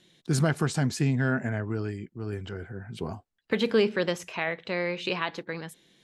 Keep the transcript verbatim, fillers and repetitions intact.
This is my first time seeing her, and I really, really enjoyed her as well. Particularly for this character, she had to bring this